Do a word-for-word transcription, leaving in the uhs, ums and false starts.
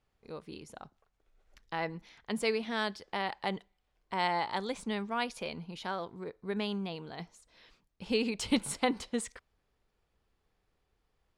your views are. Um, and so we had uh, an, uh, a listener write in, who shall re- remain nameless, who did send us